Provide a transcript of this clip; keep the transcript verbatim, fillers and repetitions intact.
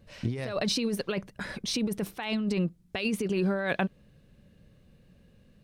Yeah. So, and she was like, she was the founding, basically her and